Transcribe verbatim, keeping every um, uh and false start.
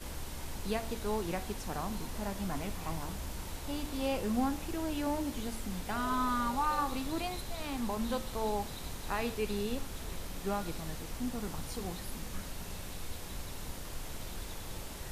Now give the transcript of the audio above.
이 학기도 일 학기처럼 무탈하기만을 바라요. 헤이디의 응원 필요해요 해주셨습니다. 와, 우리 효린쌤 먼저 또 아이들이 유아기 전에도 충돌을 마치고 오셨습니다.